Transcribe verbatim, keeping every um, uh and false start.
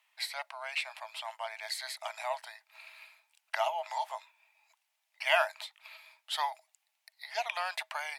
separation from somebody that's just unhealthy, God will move them. Guaranteed. So you got to learn to pray